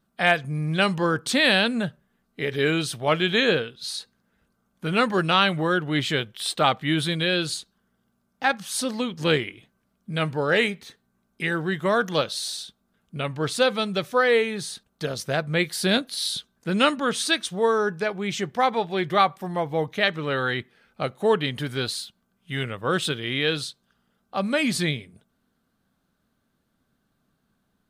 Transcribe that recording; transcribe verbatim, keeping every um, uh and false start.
At number ten, it is what it is. The number nine word we should stop using is absolutely. Number eight, irregardless. Number seven, the phrase, does that make sense? The number six word that we should probably drop from our vocabulary, according to this university, is amazing.